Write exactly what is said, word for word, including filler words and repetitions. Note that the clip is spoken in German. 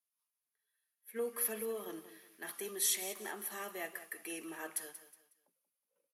flog verloren, nachdem es Schäden am Fahrwerk gegeben hatte.